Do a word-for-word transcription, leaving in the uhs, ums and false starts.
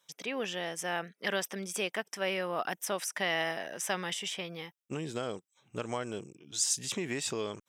Три уже за ростом детей. Как твое отцовское самоощущение? Ну, не знаю, нормально. С детьми весело.